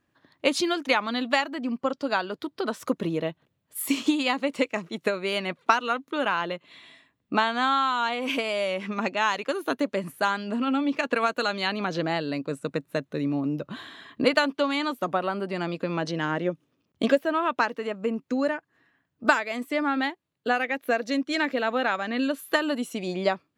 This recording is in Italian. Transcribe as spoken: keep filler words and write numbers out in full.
E ci inoltriamo nel verde di un Portogallo tutto da scoprire. Sì, avete capito bene, parlo al plurale. Ma no, eh, magari, cosa state pensando? Non ho mica trovato la mia anima gemella in questo pezzetto di mondo, né tantomeno sto parlando di un amico immaginario. In questa nuova parte di avventura vaga insieme a me la ragazza argentina che lavorava nell'ostello di Siviglia.